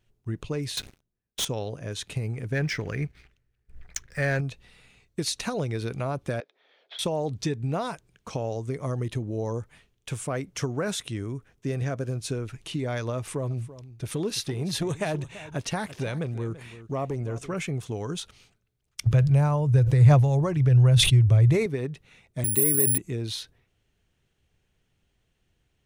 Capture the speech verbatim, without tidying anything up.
replace Saul as king eventually. And it's telling, is it not, that Saul did not call the army to war to fight to rescue the inhabitants of Keilah from, from the Philistines, who had attacked them and were robbing their threshing floors. But now that they have already been rescued by David, and David is